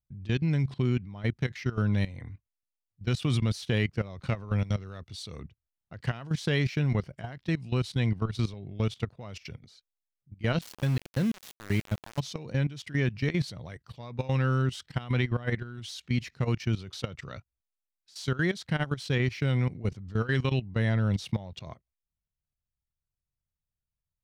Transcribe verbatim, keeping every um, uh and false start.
didn't include my picture or name. This was a mistake that I'll cover in another episode. A conversation with active listening versus a list of questions. Guests in the industry and also industry adjacent, like club owners, comedy writers, speech coaches, et cetera. Serious conversation with very little banter and small talk.